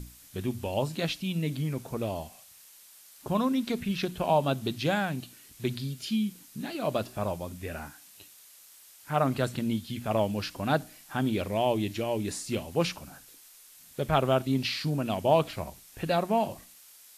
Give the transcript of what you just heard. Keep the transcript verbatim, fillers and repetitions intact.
بدو بازگشتی نگین و کلاه. کنون این که پیش تو آمد به جنگ، به گیتی نیابد فراوان درنگ. هر آن کس که نیکی فراموش کند، همی رای جای سیاوش کند. به پروردین شوم ناباک را پدروار،